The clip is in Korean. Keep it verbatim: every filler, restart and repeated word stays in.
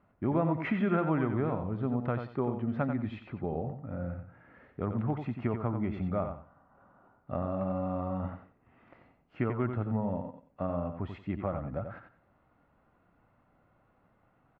요거 한번 퀴즈를 해보려고요. 그래서 뭐 다시 또 좀 상기도 시키고, 예. 여러분 혹시 기억하고 계신가? 아, 기억을 더듬어 아, 보시기 바랍니다.